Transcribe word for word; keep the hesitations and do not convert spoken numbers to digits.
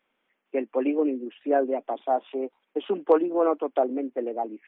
que el polígono industrial de Apasase es un polígono totalmente legalizado.